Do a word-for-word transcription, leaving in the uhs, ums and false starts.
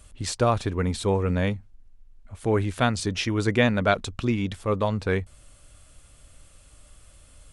He started when he saw Renée, for he fancied she was again about to plead for Dante.